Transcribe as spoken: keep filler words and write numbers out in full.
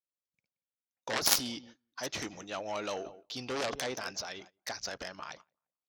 嗰次喺屯門友愛路見到有雞蛋仔格仔餅賣